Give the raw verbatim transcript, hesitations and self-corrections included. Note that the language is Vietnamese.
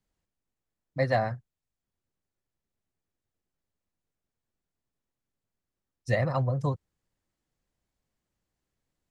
Bây giờ dễ mà ông vẫn thua.